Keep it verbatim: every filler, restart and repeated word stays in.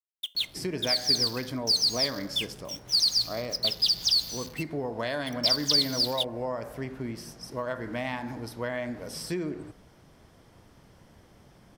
Suit is actually the original layering system, right? Like what people were wearing when everybody in the world wore a three-piece, or every man was wearing a suit.